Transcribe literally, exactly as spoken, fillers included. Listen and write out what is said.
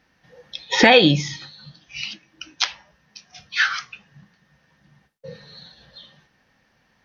seis.